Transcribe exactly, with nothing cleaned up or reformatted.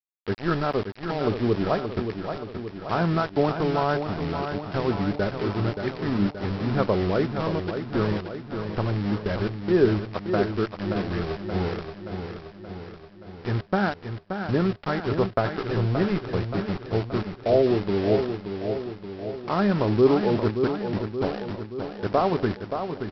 If you're not a psychologist, you would like to. I'm not going to lie to you and tell you that isn't an issue, and you have a lifetime of experience telling you that it is a factor in the real world. In fact, in fact, men's height is a factor in many places and cultures all over the world. I am a little over six feet tall. If I was a, if I was a